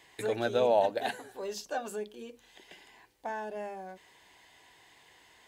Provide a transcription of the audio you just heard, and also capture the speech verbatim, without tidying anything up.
Como a da Olga. Pois estamos aqui para